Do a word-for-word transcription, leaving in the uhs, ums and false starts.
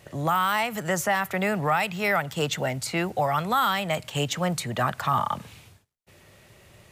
Live this afternoon right here on K H O N two or online at K H O N two dot com.